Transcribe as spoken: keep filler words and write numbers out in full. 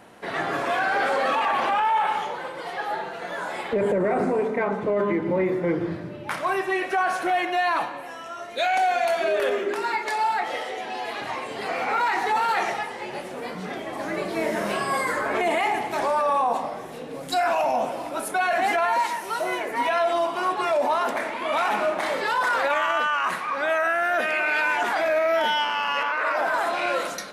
If the wrestlers come toward you, please move. What do you think of Josh Crane now? Yay! Come on, Josh! Come on, Josh! Oh! Oh! What's the matter, Josh? You got a little boo-boo, huh? Huh?